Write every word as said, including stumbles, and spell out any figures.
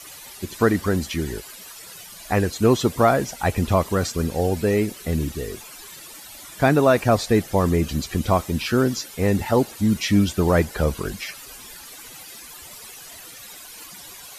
It's Freddie Prinze Junior And it's no surprise I can talk wrestling all day, any day. Kind of like how State Farm agents can talk insurance and help you choose the right coverage.